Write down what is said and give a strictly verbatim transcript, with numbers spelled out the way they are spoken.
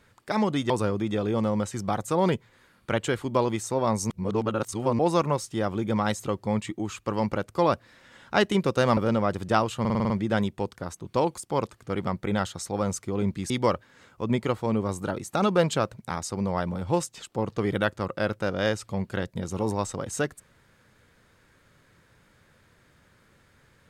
Kam odíde? Ozaj odíde Lionel Messi z Barcelony? Prečo je futbalový Slovan z súvon pozornosti a v Lige majstrov končí už v prvom predkole? Aj týmto témam venovať v ďalšom vydaní podcastu Talksport, ktorý vám prináša Slovenský olympijský výbor. Od mikrofónu vás zdraví Stano Benčat a so mnou aj môj host, športový redaktor er té vé es, konkrétne z rozhlasovej sekcie.